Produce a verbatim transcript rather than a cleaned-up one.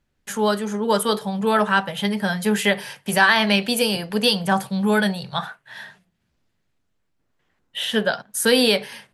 说，就是如果做同桌的话，本身你可能就是比较暧昧，毕竟有一部电影叫《同桌的你》嘛。是的，所以